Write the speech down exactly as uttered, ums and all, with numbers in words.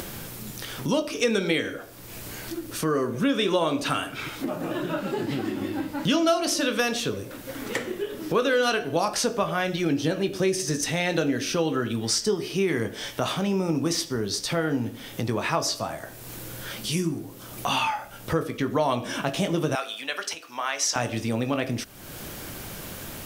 Look in the mirror for a really long time. You'll notice it eventually. Whether or not it walks up behind you and gently places its hand on your shoulder, you will still hear the honeymoon whispers turn into a house fire. You are perfect. You're wrong. I can't live without you. You never take my side. You're the only one I can trust.